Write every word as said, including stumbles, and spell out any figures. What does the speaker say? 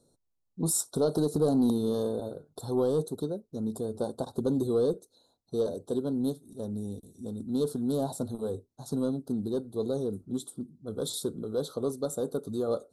بص، القراءة كده كده يعني آه، كهوايات وكده، يعني ك- تحت بند هوايات. هي تقريبا مية يعني يعني مية في المية أحسن هواية، أحسن هواية ممكن بجد والله. هي مش ما بقاش ما بقاش خلاص بقى ساعتها تضييع وقت.